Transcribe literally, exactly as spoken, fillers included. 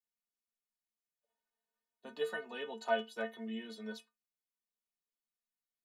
The different label types that can be used in this